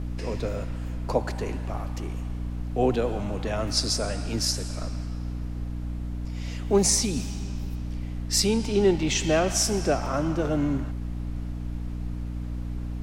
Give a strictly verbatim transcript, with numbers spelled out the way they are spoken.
oder Cocktailparty oder, um modern zu sein, Instagram. Und Sie, sind Ihnen die Schmerzen der anderen